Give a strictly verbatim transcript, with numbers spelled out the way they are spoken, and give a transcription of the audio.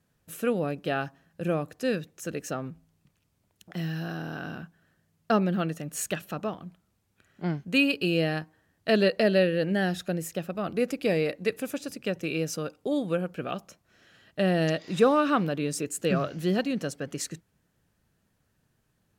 fråga rakt ut så liksom eh, ja men har ni tänkt skaffa barn? Mm. Det är eller, eller när ska ni skaffa barn? Det tycker jag är, det, för det första tycker jag att det är så oerhört privat. Eh, jag hamnade ju i en sits där jag, mm. vi hade ju inte ens börjat diskutera